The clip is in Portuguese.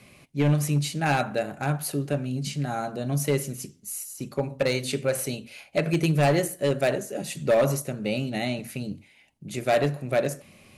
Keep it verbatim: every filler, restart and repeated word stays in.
E eu não senti nada, absolutamente nada. Não sei assim se, se comprei, tipo assim. É porque tem várias, eh, várias, acho, doses também, né? Enfim, de várias, com várias